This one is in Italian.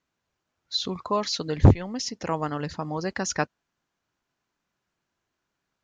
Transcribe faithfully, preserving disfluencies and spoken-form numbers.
Sul corso del fiume si trovano le famose cascate